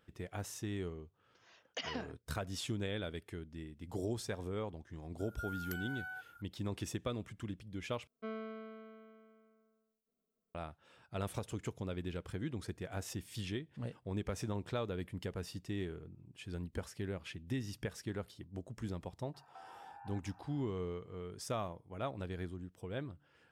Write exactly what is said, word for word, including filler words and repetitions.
était assez euh, euh, traditionnel avec des, des gros serveurs, donc un gros provisioning, mais qui n'encaissait pas non plus tous les pics de charge à, à l'infrastructure qu'on avait déjà prévue, donc c'était assez figé. Oui. On est passé dans le cloud avec une capacité euh, chez un hyperscaler, chez des hyperscalers qui est beaucoup plus importante. Donc du coup, euh, euh, ça, voilà, on avait résolu le problème.